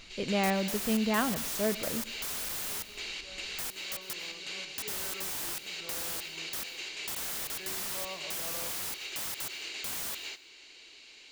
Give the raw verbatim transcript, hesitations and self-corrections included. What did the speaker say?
It narrowed the thing down absurdly.